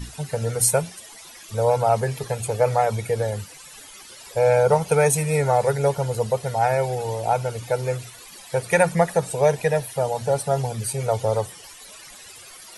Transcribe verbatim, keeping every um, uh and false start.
كان يوم السبت، اللي هو ما قابلته كان شغال معايا قبل كده يعني. آه رحت بقى يا سيدي مع الراجل اللي هو كان مظبطني معاه، وقعدنا نتكلم. كانت كده في مكتب صغير كده في منطقة اسمها المهندسين لو تعرفوا.